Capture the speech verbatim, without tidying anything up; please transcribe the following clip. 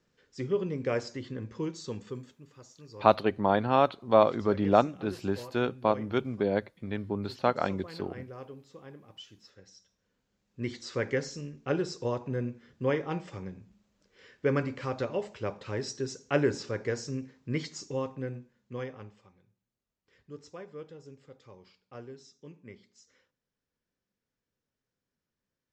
Sie hören den geistlichen Impuls zum fünften Fastensonntag. Patrick Meinhardt war über die Landesliste Baden-Württemberg in den Bundestag eingezogen. Eine Einladung zu einem Abschiedsfest. Nichts vergessen, alles ordnen, neu anfangen. Wenn man die Karte aufklappt, heißt es alles vergessen, nichts ordnen, neu anfangen. Nur zwei Wörter sind vertauscht, alles und nichts.